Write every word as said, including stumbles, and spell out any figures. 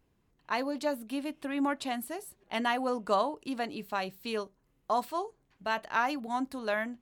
I will just give it three more chances and I will go even if I feel awful, but I want to learn